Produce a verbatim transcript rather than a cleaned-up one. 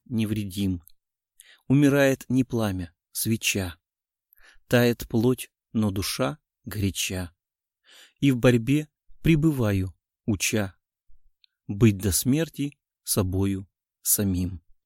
невредим. Умирает не пламя, свеча. Тает плоть, но душа горяча. И в борьбе пребываю, уча быть до смерти собою самим.